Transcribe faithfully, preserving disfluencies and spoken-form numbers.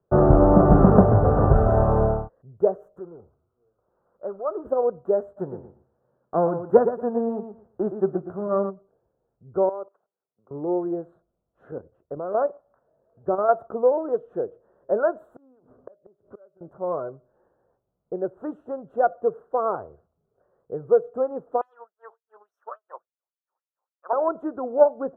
Destiny. And what is our destiny? Our destiny is to become God's glorious church. Am I right? God's glorious church. And let's see at this present time in Ephesians chapter five, in verse twenty-five. And I want you to walk with